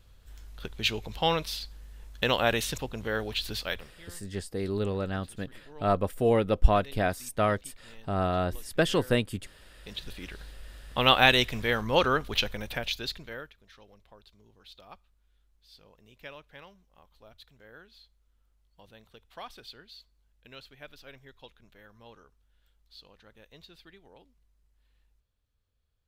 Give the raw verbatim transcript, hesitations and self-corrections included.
Click Visual Components, and it'll add a simple conveyor, which is this item. This is just a little announcement uh, before the podcast starts. Uh, special thank you to into the feeder. I'll now add a conveyor motor, which I can attach this conveyor to control when parts move or stop. So in the catalog panel, I'll collapse conveyors. I'll then click processors, and notice we have this item here called conveyor motor. So I'll drag that into the three D world.